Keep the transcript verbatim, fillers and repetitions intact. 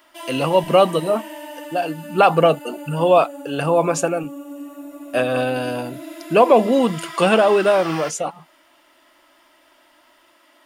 اللي هو برده ده، لا لا برده اللي هو اللي هو مثلا آه اللي هو موجود في القاهرة قوي ده، أنا